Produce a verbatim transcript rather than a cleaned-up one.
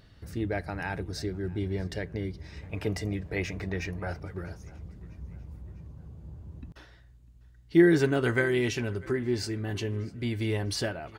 Feedback on the adequacy of your B V M technique and continued patient condition breath by breath. Here is another variation of the previously mentioned B V M setup.